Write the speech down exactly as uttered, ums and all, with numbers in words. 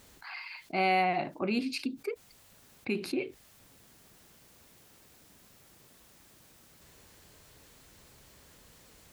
Ee, oraya hiç gittin peki?